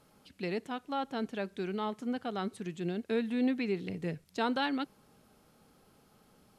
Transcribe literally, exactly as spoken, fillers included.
Ekipleri takla atan traktörün altında kalan sürücünün öldüğünü belirledi. Jandarma